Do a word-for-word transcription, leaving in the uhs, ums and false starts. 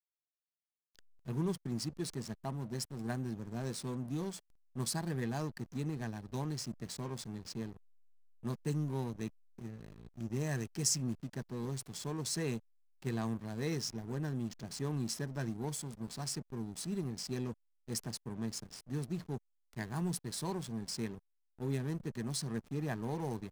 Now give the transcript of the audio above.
Algunos principios que sacamos de estas grandes verdades son: Dios nos ha revelado que tiene galardones y tesoros en el cielo. No tengo de, eh, idea de qué significa todo esto, solo sé que la honradez, la buena administración y ser dadivosos nos hace producir en el cielo estas promesas. Dios dijo que hagamos tesoros en el cielo. Obviamente que no se refiere al oro o